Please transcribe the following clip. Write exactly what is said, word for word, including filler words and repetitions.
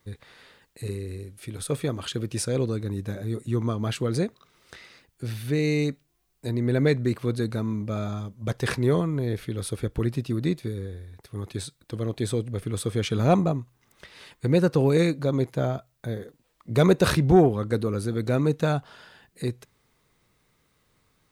פילוסופיה, מחשבת ישראל, עוד רגע אני יאמר משהו על זה. ואני מלמד בעקבות זה גם בטכניון, פילוסופיה פוליטית יהודית, ותובנות יסוד בפילוסופיה של הרמב"ם. באמת אתה רואה גם את, ה, גם את החיבור הגדול הזה, וגם את, ה, את